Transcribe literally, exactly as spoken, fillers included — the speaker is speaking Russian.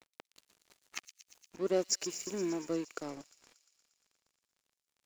бурятский фильм на байкал